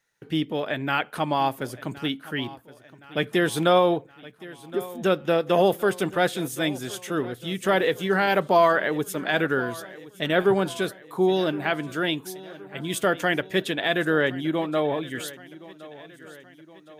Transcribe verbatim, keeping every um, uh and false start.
people and not come off as a complete creep. Like there's no, the, the, the whole first impressions things is true. If you try to, if you're at a bar with some editors and everyone's just cool and having drinks and you start trying to pitch an editor and you don't know your